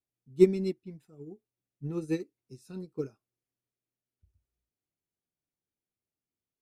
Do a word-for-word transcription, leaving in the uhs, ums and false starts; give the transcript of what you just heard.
Guéméné-Pimpfao, Nozay et Saint-Nicolas.